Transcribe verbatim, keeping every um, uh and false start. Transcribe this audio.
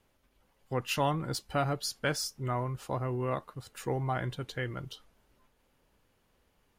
Rochon is perhaps best known for her work with Troma Entertainment.